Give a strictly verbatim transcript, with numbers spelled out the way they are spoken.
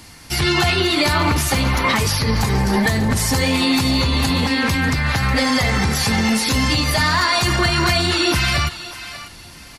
是为了谁，还是不能睡？冷冷清清的在回味。